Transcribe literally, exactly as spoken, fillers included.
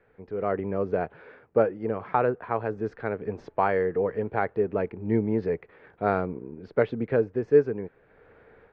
to it already knows that. But, you know, how does how has this kind of inspired or impacted like new music, um, especially because this is a new